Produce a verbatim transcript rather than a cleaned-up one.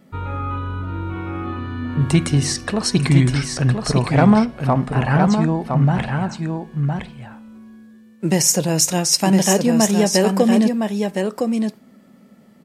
Dit is Klassikuur, Dit is een Klassikuur, programma van Radio, van Radio Maria. Beste luisteraars van Beste Radio Maria, welkom, Radio in Maria welkom in het